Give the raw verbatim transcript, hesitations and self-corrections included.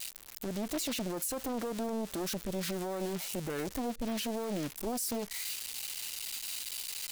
В две тысячи двадцатом году они тоже переживали, и до этого переживали, и после.